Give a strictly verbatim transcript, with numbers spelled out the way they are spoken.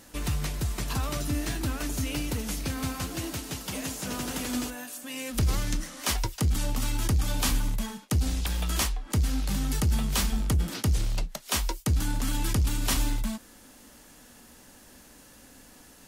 How did I not see this coming? Guess all you left me wrong.